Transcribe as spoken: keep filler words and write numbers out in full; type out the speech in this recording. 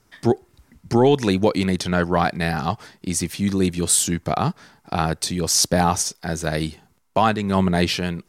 Bro- broadly, what you need to know right now is if you leave your super uh, to your spouse as a binding nomination